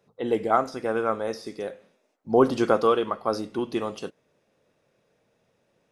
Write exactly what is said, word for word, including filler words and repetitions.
eleganza che aveva Messi che molti giocatori, ma quasi tutti non ce